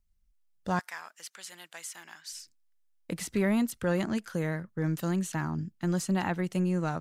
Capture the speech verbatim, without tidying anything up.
Blackout is presented by Sonos. Experience brilliantly clear, room-filling sound and listen to everything you love